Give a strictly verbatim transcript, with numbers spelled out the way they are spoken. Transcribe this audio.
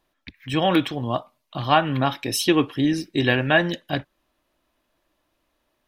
Durant le tournoi, Rahn marque à six reprises et l'Allemagne atteint